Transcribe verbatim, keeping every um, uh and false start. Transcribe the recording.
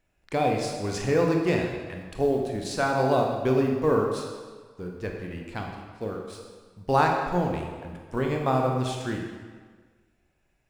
Geist was hailed again and told to saddle up Billy Burt's, the deputy county clerk's, black pony and bring him out on the street.